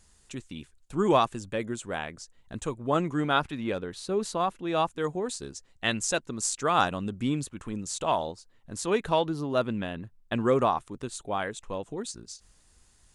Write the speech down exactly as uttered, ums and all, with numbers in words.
The thief threw off his beggar's rags and took one groom after the other so softly off their horses, and set them astride on the beams between the stalls, and so he called his eleven men, and rode off with the squire's twelve horses.